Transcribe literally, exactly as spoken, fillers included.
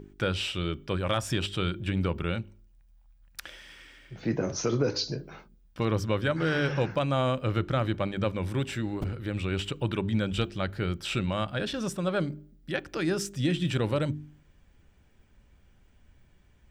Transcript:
też to raz jeszcze dzień dobry. Witam serdecznie. Porozmawiamy o pana wyprawie. Pan niedawno wrócił. Wiem, że jeszcze odrobinę jetlag trzyma. A ja się zastanawiam, jak to jest jeździć rowerem